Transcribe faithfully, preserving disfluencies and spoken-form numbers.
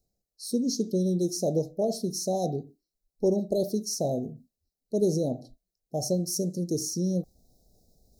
substituindo o indexador pós-fixado por um pré-fixado. Por exemplo, passando de cento e trinta e cinco